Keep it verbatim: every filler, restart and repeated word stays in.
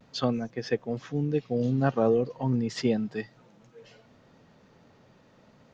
Persona que se confunde con un narrador omnisciente.